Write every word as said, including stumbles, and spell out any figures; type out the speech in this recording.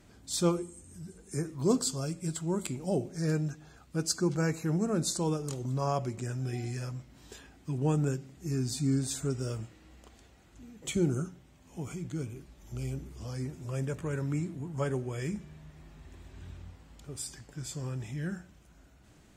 So it looks like it's working. Oh, and let's go back here. I'm going to install that little knob again, the, um, the one that is used for the tuner. Oh, hey, good. It lined up right on me right away. I'll stick this on here.